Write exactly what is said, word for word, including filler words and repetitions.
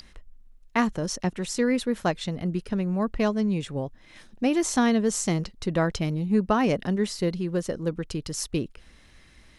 Athos, after serious reflection and becoming more pale than usual, made a sign of assent to D'Artagnan, who by it understood he was at liberty to speak.